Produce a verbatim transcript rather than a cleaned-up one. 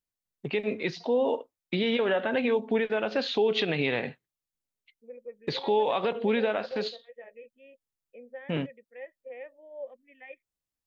लेकिन इसको ये ये हो जाता है ना कि वो पूरी तरह से सोच नहीं रहे। बिल्कुल बिल्कुल, इसको मतलब अगर पूरी तरह से। वही बताना चाह रही हूँ कि इंसान हम्म। जो डिप्रेस्ड है वो अपनी लाइफ